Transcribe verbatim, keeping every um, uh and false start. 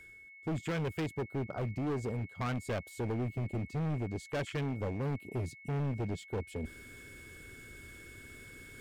Please join the Facebook group Ideas and Concepts so that we can continue the discussion. The link is in the description.